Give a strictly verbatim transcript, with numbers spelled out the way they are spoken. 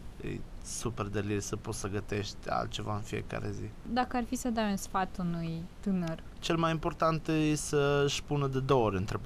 e super delir să poți să gătești altceva în fiecare zi. Dacă ar fi să dai un sfat unui tânăr? Cel mai important e să-și pună de două ori întrebări.